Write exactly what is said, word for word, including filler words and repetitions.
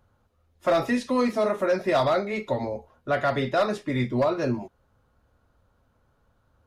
Francisco hizo referencia a Bangui como "la capital espiritual del mundo".